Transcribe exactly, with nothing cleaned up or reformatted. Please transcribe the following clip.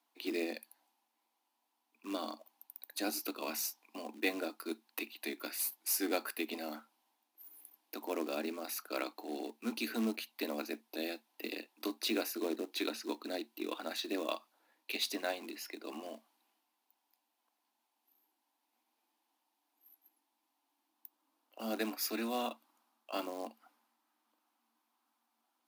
きで、まあジャズとかはもう勉学的というか数学的なところがありますから、こう向き不向きっていうのが絶対あって、どっちがすごいどっちがすごくないっていう話では決してないんですけども、あでもそれはあの